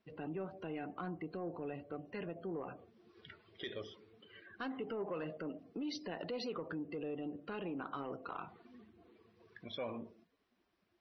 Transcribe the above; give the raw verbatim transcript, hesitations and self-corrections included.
johtaja Antti Toukolehto, tervetuloa. Kiitos. Antti Toukolehto, mistä Desikokynttilöiden tarina alkaa? No, se on